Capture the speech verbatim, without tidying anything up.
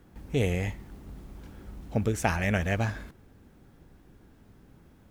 เอ๋ผมปรึกษาอะไรหน่อยได้ป่ะ